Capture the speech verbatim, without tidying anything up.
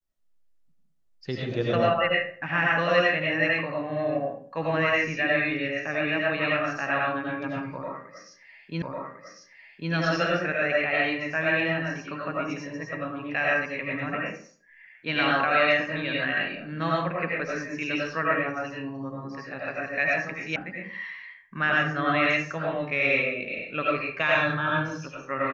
Sí, te entiendo. Todo, de- ajá, todo depende de cómo, cómo decida vivir esa vida, voy a avanzar a una vida mejor, pues. Y no, y no solo se trata de que hay en esta vida nací con condiciones económicas de que menores, y en la otra voy a ser millonario. No, porque pues en sí los problemas del mundo no se trata acerca de eso, que sí, más no es como que lo que calma nuestros problemas